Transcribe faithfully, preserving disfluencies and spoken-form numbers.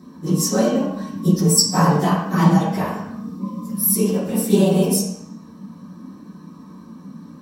del suelo y tu espalda alargada. Si lo prefieres,